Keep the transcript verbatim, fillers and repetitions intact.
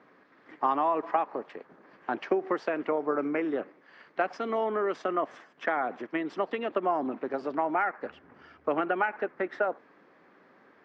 on all property and two percent over a million. That's an onerous enough charge. It means nothing at the moment because there's no market. But when the market picks up,